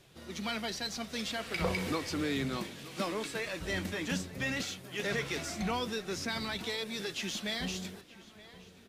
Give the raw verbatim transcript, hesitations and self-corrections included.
Would you mind if I said something, Chef, or no? Not to me, you know. No, don't say a damn thing. Just finish your if, tickets. You know the, the salmon I gave you that you smashed?